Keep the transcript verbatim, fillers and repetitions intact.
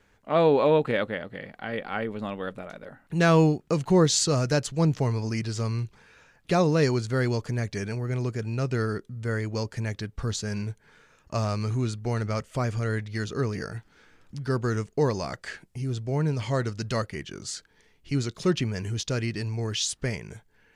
Oh, oh, okay, okay, okay. I, I was not aware of that either. Now, of course, uh, that's one form of elitism. Galileo was very well connected, and we're going to look at another very well connected person um, who was born about five hundred years earlier, Gerbert of Aurillac. He was born in the heart of the Dark Ages. He was a clergyman who studied in Moorish Spain.